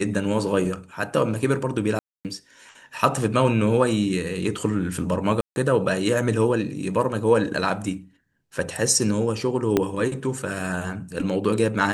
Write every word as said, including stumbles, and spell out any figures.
جدا وهو صغير، حتى لما كبر برضه بيلعب جيمز. حط في دماغه ان هو ي- يدخل في البرمجه كده، وبقى يعمل هو ال- يبرمج هو الالعاب دي. فتحس ان هو شغله هو هوايته، فالموضوع جايب معاه